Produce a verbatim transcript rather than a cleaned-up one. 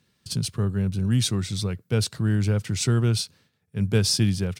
assistance programs and resources like Best Careers After Service and Best Cities After